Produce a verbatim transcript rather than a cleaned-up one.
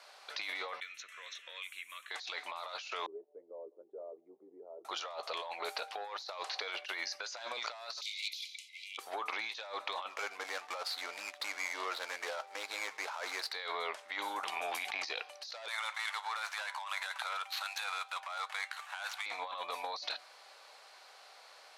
T V audience across all key markets like Maharashtra, West Bengal, Punjab, U P, Bihar, Gujarat, along with four South territories. The simulcast would reach out to one hundred million plus unique T V viewers in India, making it the highest ever viewed movie teaser. Starring Ranbir Kapoor as the iconic actor, Sanjay Dutt, the biopic has been one of the most